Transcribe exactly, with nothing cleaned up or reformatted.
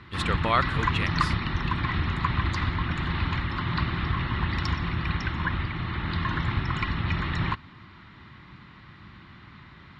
Mister Bark objects.